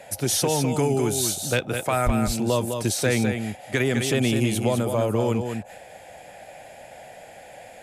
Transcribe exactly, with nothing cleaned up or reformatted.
As the song, the song goes, goes that the, that fans, the fans love, love to sing, to sing. Graham, Graham Shinney, he's one of our own. own.